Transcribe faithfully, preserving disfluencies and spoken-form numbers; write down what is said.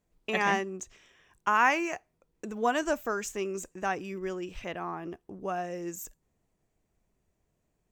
And okay. I, one of the first things that you really hit on was